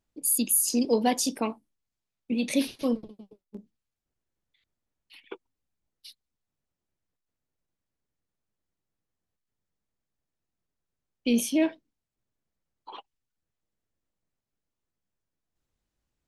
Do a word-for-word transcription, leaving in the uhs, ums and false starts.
Sixtine au Vatican. Il est très connu. T'es sûr?